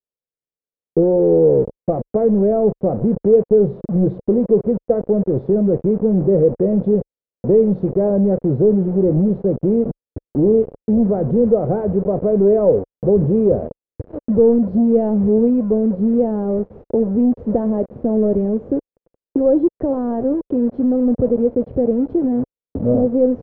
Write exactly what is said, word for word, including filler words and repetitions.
O Papai Noel Fabi Peters, me explica o que está acontecendo aqui, com de repente vem esse cara me acusando de gremista aqui e invadindo a rádio. Papai Noel, bom dia. Bom dia, Rui, bom dia aos ouvintes da Rádio São Lourenço. E hoje, claro, que a gente não, não poderia ser diferente, né? Não. Nós viemos